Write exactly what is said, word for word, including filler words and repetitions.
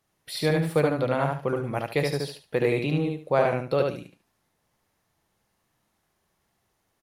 Las opciones fueron donadas por los marqueses Pellegrini y Quarantoli.